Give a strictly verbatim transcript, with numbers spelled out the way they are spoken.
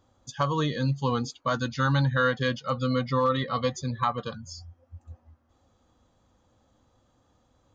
is heavily influenced by the German heritage of the majority of its inhabitants.